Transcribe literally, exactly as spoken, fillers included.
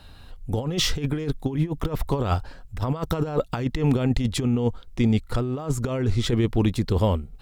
Ganesh হেগড়ের choreograph করা ধামাকাদার item গানটির জন্য তিনি 'খাল্লাস গার্ল' হিসেবে পরিচিত হন।